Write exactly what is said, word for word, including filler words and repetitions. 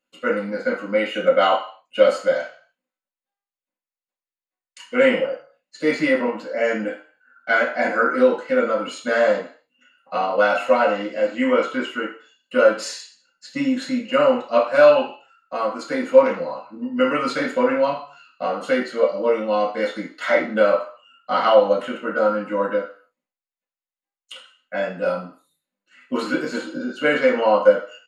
spreading misinformation about just that. But anyway, Stacey Abrams and, and, and her ilk hit another snag uh, last Friday as U S District Judge Steve C. Jones upheld uh, the state's voting law. Remember the state's voting law? Uh, the state's voting law basically tightened up uh, how elections were done in Georgia. And um, it was it's, it's the very same law that